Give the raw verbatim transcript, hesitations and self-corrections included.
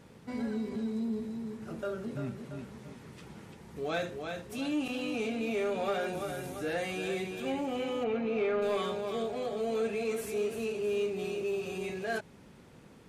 والتين والزيتون وطور سينين